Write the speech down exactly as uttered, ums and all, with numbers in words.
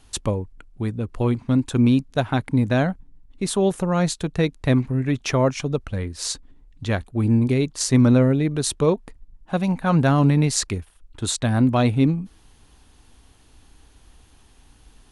spoke with appointment to meet the hackney there, is authorized to take temporary charge of the place. Jack Wingate similarly bespoke, having come down in his skiff to stand by him